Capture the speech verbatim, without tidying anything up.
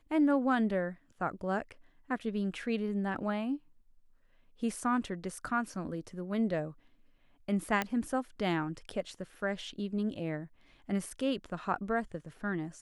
And no wonder, thought Gluck, after being treated in that way. He sauntered disconsolately to the window, and sat himself down to catch the fresh evening air and escape the hot breath of the furnace.